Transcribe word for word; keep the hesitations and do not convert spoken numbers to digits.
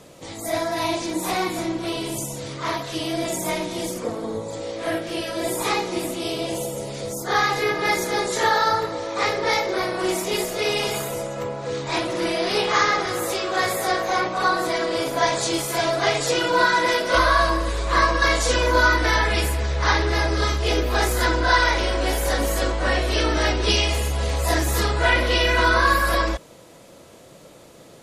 The legend stands in peace. Achilles and his gold, Hercules and his geese, Spider-Man's control, and Batman with his beast. And clearly I will see myself and ponder with what she said. Where you wanna go? How much you wanna risk? I'm not looking for somebody with some superhuman gifts, some superhero.